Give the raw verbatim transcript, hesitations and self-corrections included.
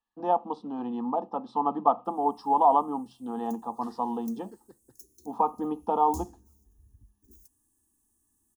ne yapmasını öğreneyim bari. Tabii sonra bir baktım o çuvalı alamıyormuşsun öyle yani kafanı sallayınca. Ufak bir miktar aldık.